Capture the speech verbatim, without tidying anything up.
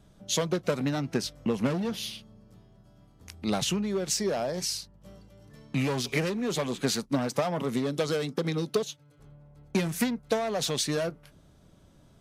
¿Son determinantes los medios, las universidades, los gremios a los que nos estábamos refiriendo hace veinte minutos y, en fin, toda la sociedad